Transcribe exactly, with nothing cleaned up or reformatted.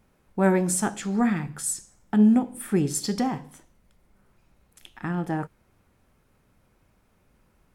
wearing such rags and not freeze to death? Alda